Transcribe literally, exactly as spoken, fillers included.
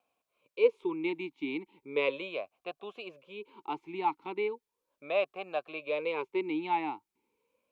एह् सुन्ने दी चेन मैली ऐ ते तुस इसगी असली आखा दे ओ? में इत्थै नकली गैह्ने आस्तै नेईं आया!